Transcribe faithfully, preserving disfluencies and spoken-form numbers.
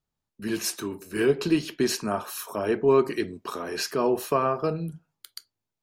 Willst du wirklich bis nach Freiburg im Breisgau fahren?